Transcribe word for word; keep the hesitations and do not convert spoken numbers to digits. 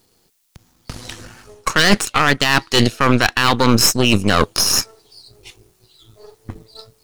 Credits are adapted from the album's sleeve notes.